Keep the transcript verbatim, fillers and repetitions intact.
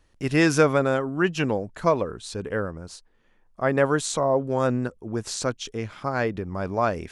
"It is of an original color," said Aramis. "I never saw one with such a hide in my life.